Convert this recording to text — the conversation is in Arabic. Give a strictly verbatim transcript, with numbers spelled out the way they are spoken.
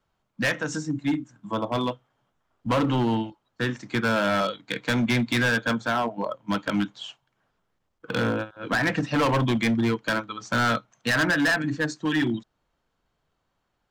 لعبت اساسن كريد فالهالا برضو، قلت كده ك- كام جيم كده كام ساعة وما كملتش. أه مع انها كانت حلوة برضو الجيم بلاي والكلام ده، بس انا يعني انا اللعب اللي فيها ستوري